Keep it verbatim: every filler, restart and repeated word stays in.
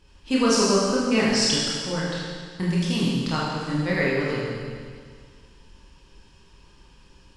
He was a welcome guest at the court, and the king talked with him very willingly.